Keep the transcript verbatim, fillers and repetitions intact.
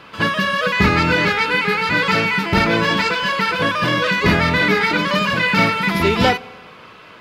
Silat